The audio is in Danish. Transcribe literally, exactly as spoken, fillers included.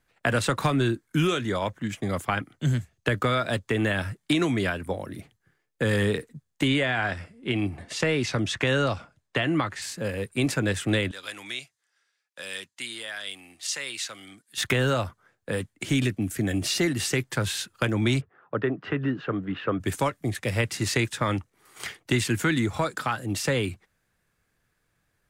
er der så kommet yderligere oplysninger frem, mm-hmm. der gør, at den er endnu mere alvorlig. Øh, det er en sag, som skader Danmarks øh, internationale renommé. Øh, det er en sag, som skader øh, hele den finansielle sektors renommé, og den tillid, som vi som befolkning skal have til sektoren. Det er selvfølgelig i høj grad en sag,